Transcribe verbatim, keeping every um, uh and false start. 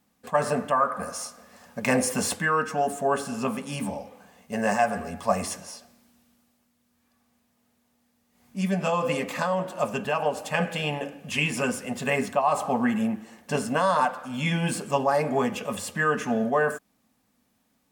present darkness against the spiritual forces of evil in the heavenly places. Even though the account of the devil's tempting Jesus in today's gospel reading does not use the language of spiritual warfare,